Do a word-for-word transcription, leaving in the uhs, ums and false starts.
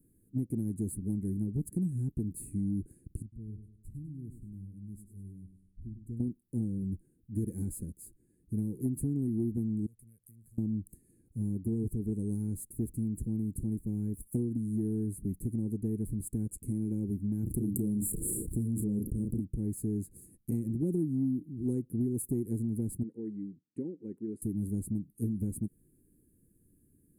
Nick and I just wonder, you know, what's going to happen to people ten years from now in this area who don't own good assets? You know, internally, we've been looking at income uh, growth over the last fifteen, twenty, twenty-five, thirty years. We've taken all the data from Stats Canada. We've mapped it against things like property prices. And whether you like real estate as an investment or you don't like real estate as an investment, investment